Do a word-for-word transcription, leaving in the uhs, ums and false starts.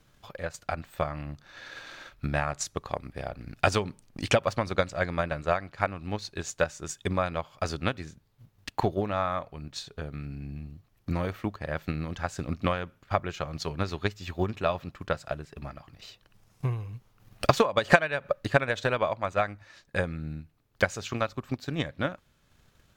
auch erst Anfang März bekommen werden. Also ich glaube, was man so ganz allgemein dann sagen kann und muss, ist, dass es immer noch, also ne, die Corona und ähm, neue Flughäfen und Hasseln und neue Publisher und so, ne, so richtig rundlaufen tut das alles immer noch nicht. Mhm. Ach so, aber ich kann an der, ich kann an der Stelle aber auch mal sagen, ähm, dass das schon ganz gut funktioniert, ne?